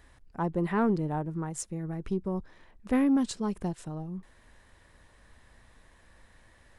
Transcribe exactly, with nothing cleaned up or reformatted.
I've been hounded out of my sphere by people very much like that fellow.